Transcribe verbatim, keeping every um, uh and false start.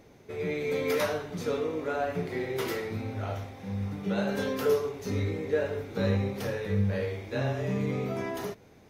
เท่าไรก็ยังรักมาตรงที่เดินไม่เคยไปไหน